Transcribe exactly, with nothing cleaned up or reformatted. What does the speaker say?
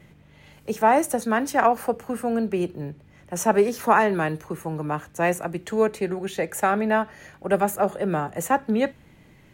Ich weiß, dass manche auch vor Prüfungen beten. Das habe ich vor allen meinen Prüfungen gemacht, sei es Abitur, theologische Examina oder was auch immer. Es hat mir